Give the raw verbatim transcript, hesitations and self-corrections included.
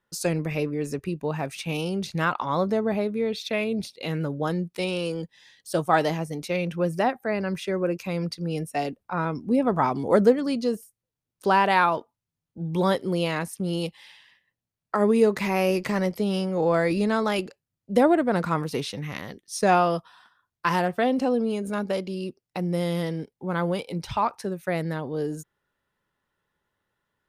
certain behaviors that people have changed. Not all of their behaviors changed. And the one thing so far that hasn't changed was that friend, I'm sure, would have came to me and said, um, we have a problem. Or literally just flat out, bluntly asked me, are we okay, kind of thing. Or, you know, like there would have been a conversation had. So I had a friend telling me it's not that deep. And then when I went and talked to the friend that was